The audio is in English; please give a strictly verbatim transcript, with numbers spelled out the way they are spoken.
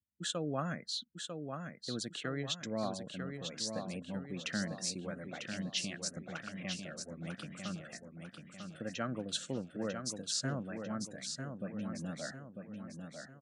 Who's so wise? Who's so wise? There was a curious drawl in the voice that made Mowgli turn and see whether by any chance the Black Panther were making fun of him. For the jungle is full of words that sound like one thing, but mean another.